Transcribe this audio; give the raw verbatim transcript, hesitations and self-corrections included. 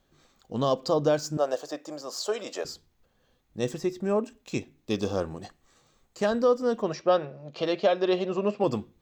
Ona aptal dersinden nefret ettiğimizi nasıl söyleyeceğiz? Nefret etmiyorduk ki, dedi Hermione. Kendi adına konuş, ben kelekerleri henüz unutmadım.